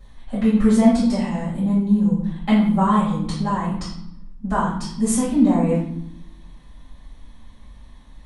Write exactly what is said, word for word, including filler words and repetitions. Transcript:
had been presented to her in a new and violent light, but the secondary